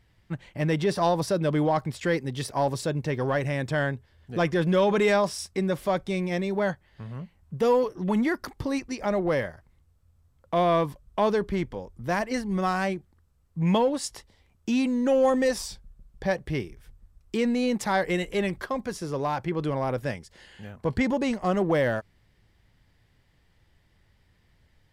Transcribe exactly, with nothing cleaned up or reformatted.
and they just all of a sudden they'll be walking straight and they just all of a sudden take a right hand turn. Yeah. Like there's nobody else in the fucking anywhere. Mm-hmm. Though when you're completely unaware of other people, that is my most enormous pet peeve in the entire, and it, it encompasses a lot, people doing a lot of things. Yeah. But people being unaware